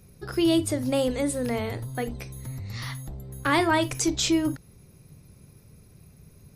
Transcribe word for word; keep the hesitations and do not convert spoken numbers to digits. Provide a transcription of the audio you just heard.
Creative name, isn't it? Like, I like to chew